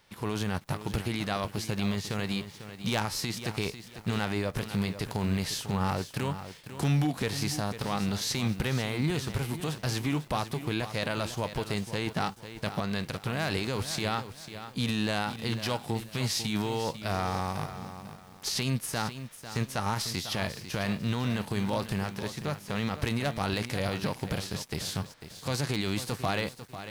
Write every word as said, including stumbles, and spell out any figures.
pericoloso in attacco, perché gli dava questa dimensione di, di assist che non aveva praticamente con nessun altro. Con Booker si sta trovando sempre meglio e soprattutto ha sviluppato quella che era la sua potenzialità da quando è entrato nella Lega, ossia il, il gioco offensivo uh, senza, senza assist, cioè, cioè non coinvolto in altre situazioni, ma prendi la palla e crea il gioco per se stesso, cosa che gli ho visto fare